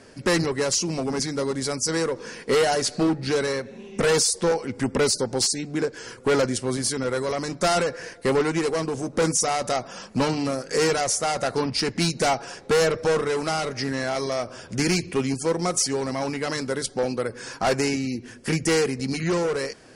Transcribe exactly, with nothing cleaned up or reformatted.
L'impegno che assumo come sindaco di San Severo è a espungere presto, il più presto possibile, quella disposizione regolamentare che, voglio dire, quando fu pensata non era stata concepita per porre un argine al diritto di informazione, ma unicamente rispondere a dei criteri di migliore